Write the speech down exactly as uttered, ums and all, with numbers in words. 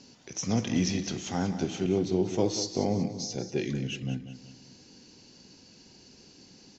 "It's not easy to find the philosopher's stone," said the Englishman.